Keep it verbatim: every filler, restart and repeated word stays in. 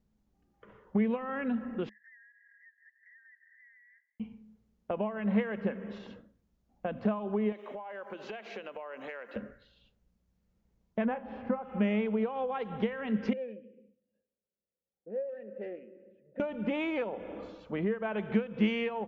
We learn the of our inheritance until we acquire possession of our inheritance. And that struck me. We all like guarantees. Guarantees. Good deals. We hear about a good deal